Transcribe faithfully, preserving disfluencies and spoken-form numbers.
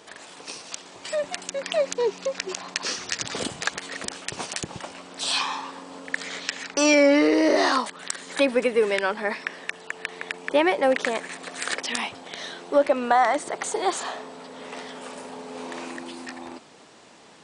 Ew. See if we can zoom in on her. Damn it, no we can't. It's alright. Look at my sexiness.